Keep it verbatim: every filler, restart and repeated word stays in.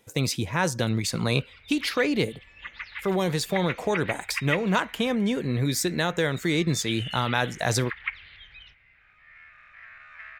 things he has done recently, he traded for one of his former quarterbacks. No, not Cam Newton, who's sitting out there on free agency um, as, as a